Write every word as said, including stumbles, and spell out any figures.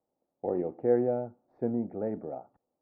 Oriocaria semiglabra.